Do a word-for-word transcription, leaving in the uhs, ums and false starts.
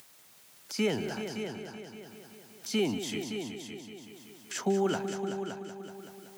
进来，进去，出来，